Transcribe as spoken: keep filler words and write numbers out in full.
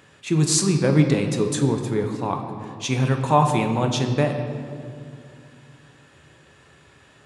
She would sleep every day till two or three o'clock. She had her coffee and lunch in bed.